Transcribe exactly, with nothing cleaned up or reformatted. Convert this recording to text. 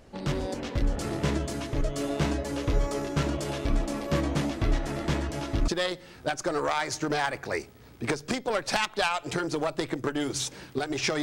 Today, that's going to rise dramatically because people are tapped out in terms of what they can produce. Let me show you.